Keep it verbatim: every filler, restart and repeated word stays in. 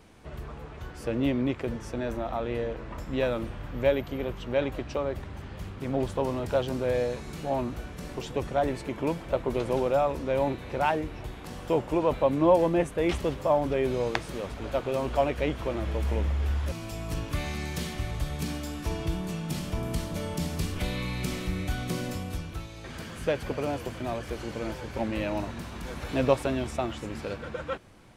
Sa njim nikad se ne zna, ali je jedan veliki igrač, veliki čovek i mogu slobodno da kažem da je on, pošto je to kraljevski klub, tako ga zovu Real, da je on kralj tog kluba, pa mnogo mesta ispod, pa onda idu ovi svi ostali. Tako da on kao neka ikona tog kluba. Svetsko prvenstvo, finale svetskog prvenstva, to mi je ono, nedosanjan san, što bi se rekao.